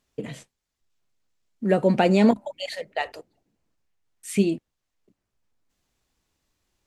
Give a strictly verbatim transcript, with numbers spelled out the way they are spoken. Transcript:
Lo acompañamos con eso el plato. Sí,